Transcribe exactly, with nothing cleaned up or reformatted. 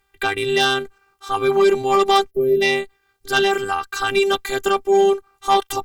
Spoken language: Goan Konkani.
काडिल्ल्यान हांवें वयर मळबांत पळयलें जाल्यार लाखांनी नखेत्रां पळोवन हांव